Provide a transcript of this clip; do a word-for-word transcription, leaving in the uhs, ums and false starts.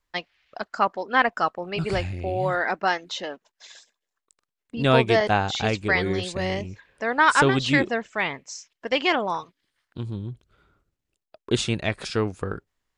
like a couple, not a couple, maybe like Okay. four, a bunch of No, I people get that that. I she's get what you're friendly with. saying. They're not, I'm So not would sure if you, they're friends, but they get along. hmm Is she an extrovert?